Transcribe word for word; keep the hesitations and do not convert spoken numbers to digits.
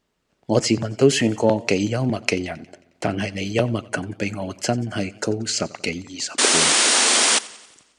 我自問都算個幾幽默嘅人，但係你幽默感比我真係高十幾二十倍